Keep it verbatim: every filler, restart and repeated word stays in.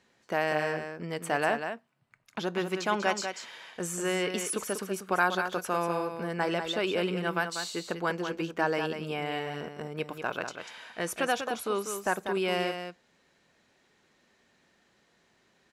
te cele, żeby, żeby wyciągać z, i z sukcesów i z porażek to, co najlepsze i eliminować te błędy, żeby ich dalej nie, nie powtarzać. Sprzedaż kursu startuje